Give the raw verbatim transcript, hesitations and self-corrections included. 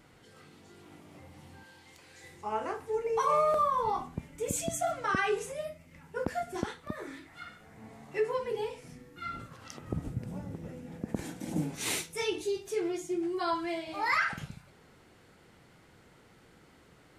Hola, Pauline. Oh, this is amazing. Look at that, man. Who bought me this? Take it to Miss Mummy.